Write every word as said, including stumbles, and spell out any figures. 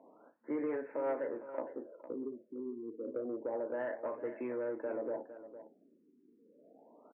Julian Father is offered to with Benny Gulliver of the duo Gulliver.